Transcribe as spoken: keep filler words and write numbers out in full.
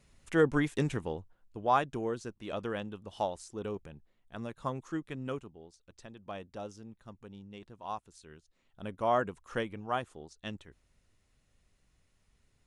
After a brief interval, the wide doors at the other end of the hall slid open, and the Konkrookan notables, attended by a dozen company native officers and a guard of Kragan rifles, entered.